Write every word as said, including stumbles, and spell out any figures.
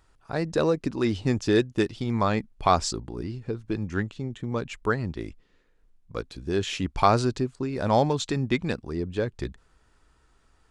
I delicately hinted that he might possibly have been drinking too much brandy, but to this she positively and almost indignantly objected.